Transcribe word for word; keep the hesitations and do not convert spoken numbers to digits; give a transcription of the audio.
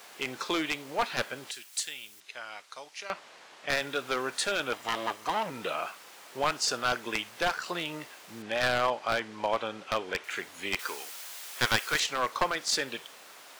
including what happened to teen car culture and the return of the Lagonda, once an ugly duckling, now a modern electric vehicle. Have a question or a comment, send it